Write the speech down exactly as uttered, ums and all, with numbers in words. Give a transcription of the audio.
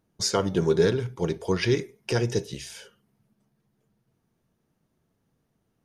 ont servi de modèle pour les projets caritatifs.